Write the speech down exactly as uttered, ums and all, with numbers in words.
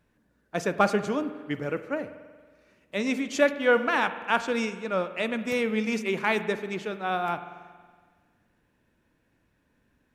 I said, Pastor June, we better pray. And if you check your map, actually, you know, M M D A released a high definition uh,